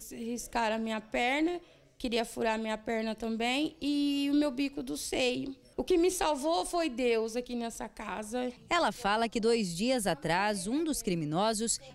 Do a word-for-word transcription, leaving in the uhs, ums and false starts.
Riscaram a minha perna, queria furar minha perna também e o meu bico do seio. O que me salvou foi Deus aqui nessa casa. Ela fala que dois dias atrás, um dos criminosos